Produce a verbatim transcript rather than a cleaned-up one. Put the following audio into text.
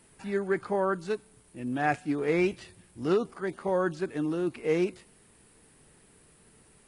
Matthew records it in Matthew eight. Luke records it in Luke eight.